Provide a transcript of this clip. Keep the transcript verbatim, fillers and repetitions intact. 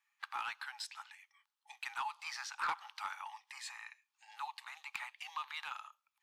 wahre Künstlerleben. Und genau dieses Abenteuer und diese Notwendigkeit, immer wieder